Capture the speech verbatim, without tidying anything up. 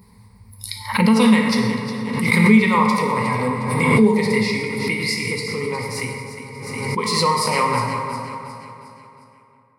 And as I mentioned, you can read an article by Helen in the August issue of B B C History magazine, which is on sale now.